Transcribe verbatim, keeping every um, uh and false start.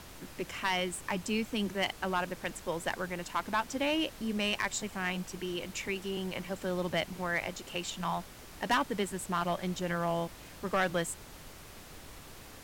because I do think that a lot of the principles that we're going to talk about today, you may actually find to be intriguing and hopefully a little bit more educational about the business model in general, regardless